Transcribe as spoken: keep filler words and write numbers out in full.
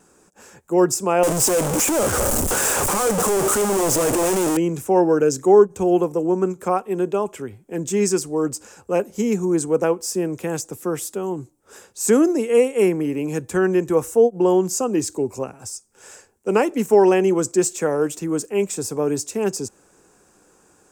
Gord smiled and said, "Sure." Hardcore criminals like Lenny leaned forward as Gord told of the woman caught in adultery, and Jesus' words, "Let he who is without sin cast the first stone." Soon the A A meeting had turned into a full-blown Sunday school class. The night before Lenny was discharged, he was anxious about his chances.